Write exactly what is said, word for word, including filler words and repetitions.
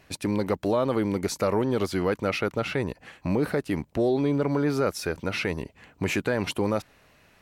многопланово и многосторонне развивать наши отношения. Мы хотим полной нормализации отношений. Мы считаем, что у нас